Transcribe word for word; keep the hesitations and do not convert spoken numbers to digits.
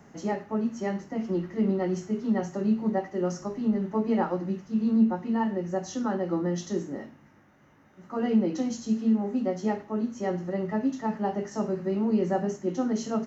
Jak policjant technik kryminalistyki na stoliku daktyloskopijnym pobiera odbitki linii papilarnych zatrzymanego mężczyzny. W kolejnej części filmu widać, jak policjant w rękawiczkach lateksowych wyjmuje zabezpieczone środki